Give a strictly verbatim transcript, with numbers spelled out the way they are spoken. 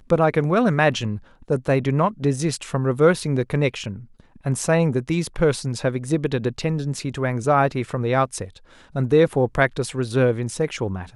but I can well imagine that they do not desist from reversing the connection and saying that these persons have exhibited a tendency to anxiety from the outset and therefore practice reserve in sexual matters.